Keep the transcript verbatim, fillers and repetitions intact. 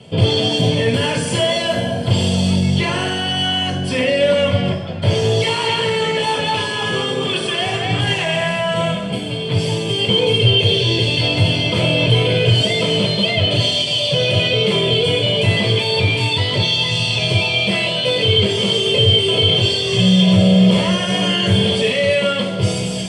And I said, God damn, God damn, who's that man?